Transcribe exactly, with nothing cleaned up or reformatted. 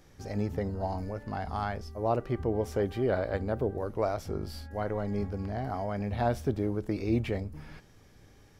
Is anything wrong with my eyes? A lot of people will say, gee, I, I never wore glasses. Why do I need them now? And it has to do with the aging.